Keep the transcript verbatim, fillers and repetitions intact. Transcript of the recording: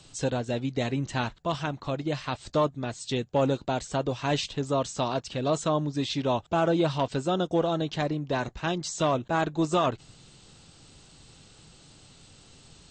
رضوی در این طرح با همکاری هفتاد مسجد بالغ بر صد و هشت هزار ساعت کلاس آموزشی را برای حافظان قرآن کریم در پنج سال برگزار